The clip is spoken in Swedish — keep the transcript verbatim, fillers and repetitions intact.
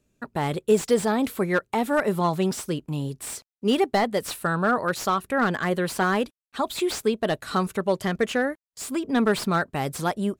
bed is designed for your ever-evolving sleep needs. Need a bed that's firmer or softer on either side? Helps you sleep at a comfortable temperature? Sleep Number smart beds let you